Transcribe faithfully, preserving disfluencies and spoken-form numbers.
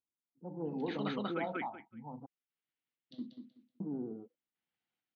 但是我可能有 A I 打的情况下，嗯嗯嗯，是